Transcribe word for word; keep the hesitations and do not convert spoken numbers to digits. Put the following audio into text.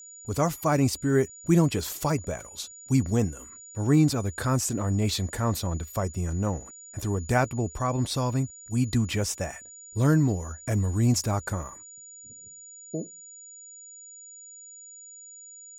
With our fighting spirit, we don't just fight battles, we win them. Marines are the constant our nation counts on to fight the unknown. And through adaptable problem solving, we do just that. Learn more at marines dot com.